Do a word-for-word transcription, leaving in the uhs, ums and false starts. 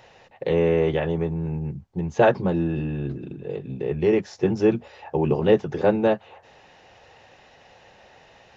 آه، يعني من من ساعة ما ال- ال- الليركس تنزل او الاغنية تتغنى،